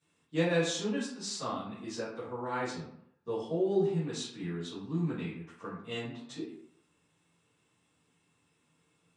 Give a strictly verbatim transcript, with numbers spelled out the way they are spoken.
Yet, as soon as the sun is at the horizon, the whole hemisphere is illuminated from end to